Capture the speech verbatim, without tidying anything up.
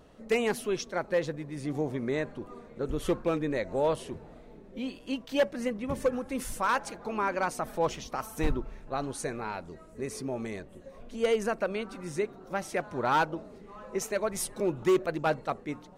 tem a sua estratégia de desenvolvimento, do, do seu plano de negócio, e, e que a presidente Dilma foi muito enfática, como a Graça Forte está sendo lá no Senado, nesse momento, que é exatamente dizer que vai ser apurado, esse negócio de esconder para debaixo do tapete